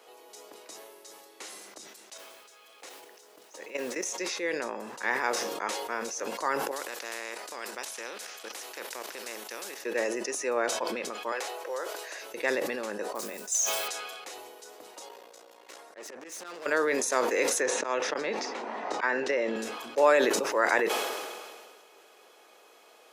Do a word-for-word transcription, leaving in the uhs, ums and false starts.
So in this dish here now, I have um, some corn pork that I corned myself with pepper, pimento. If you guys need to see how I make my corn pork, you can let me know in the comments. Right, so this I'm going to rinse off the excess salt from it and then boil it before I add it.